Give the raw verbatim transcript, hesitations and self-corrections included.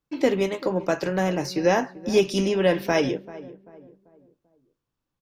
Interviene como patrona de la ciudad y equilibra el fallo.